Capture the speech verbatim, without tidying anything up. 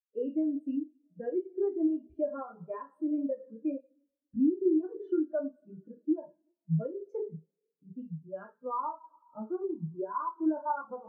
Agency दरिद्रजनेभ्यः gas cylinder कृते premium शुल्कं स्वीकृत्य वञ्चति इति ज्ञात्वा अहं व्याकुलः अभवम्।